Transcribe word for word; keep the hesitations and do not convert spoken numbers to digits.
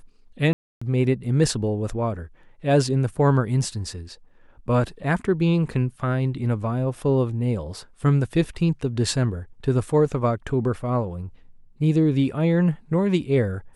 and made it immiscible with water, as in the former instances. But after being confined in a vial full of nails from the fifteenth of December to the fourth of October following, neither the iron nor the air